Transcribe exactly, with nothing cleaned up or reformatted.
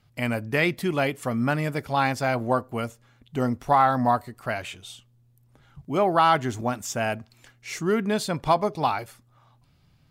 and a day too late from many of the clients I have worked with during prior market crashes. Will Rogers once said, "Shrewdness in public life